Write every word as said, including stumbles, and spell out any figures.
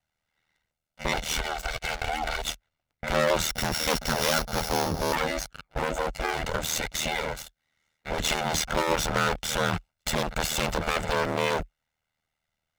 And it shows that in English, girls consistently outperform boys over a period of six years, achieving scores about uh, ten percent above their male